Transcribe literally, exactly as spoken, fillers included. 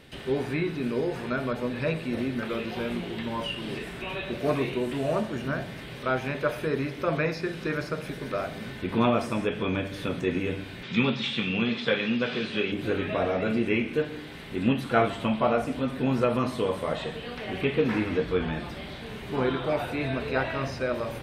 ouvir de novo, né? Nós vamos requerir, melhor dizendo, o nosso o condutor do ônibus, né? Para a gente aferir também se ele teve essa dificuldade. Né? E com relação ao depoimento que o senhor teria de uma testemunha que estaria num daqueles veículos ali parado à direita e muitos carros estão parados enquanto que uns avançou a faixa. O que, que ele diz no depoimento? Bom, ele confirma que a cancela